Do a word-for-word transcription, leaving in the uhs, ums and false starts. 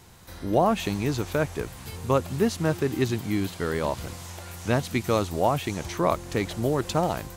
Washing is effective, but this method isn't used very often. That's because washing a truck takes more time